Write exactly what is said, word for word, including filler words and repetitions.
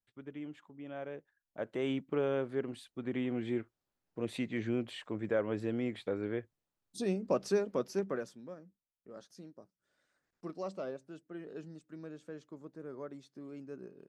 poderíamos combinar a- até aí para vermos se poderíamos ir para um sítio juntos, convidar mais amigos, estás a ver? Sim, pode ser, pode ser, parece-me bem. Eu acho que sim, pá. Porque lá está, estas pri- as minhas primeiras férias que eu vou ter agora, isto ainda